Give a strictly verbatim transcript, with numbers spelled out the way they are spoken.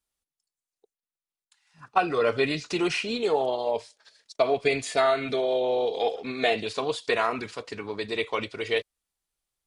Allora, per il tirocinio stavo pensando, o meglio, stavo sperando, infatti devo vedere quali progetti